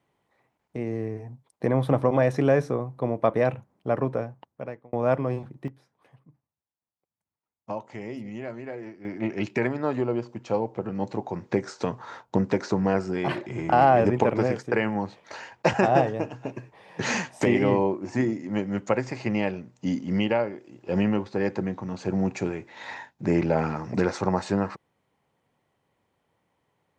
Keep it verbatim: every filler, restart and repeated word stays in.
Eh, tenemos una forma de decirle a eso, como papear la ruta para acomodarnos y tips. Ok, mira, mira, e- e- el, el término yo lo había escuchado, pero en otro contexto, contexto más de eh, Ah, de deportes internet, sí. extremos. Ah, ya. Sí, Pero sí, me, me parece genial. Y, y mira, a mí me gustaría también conocer mucho de, de la, de las formaciones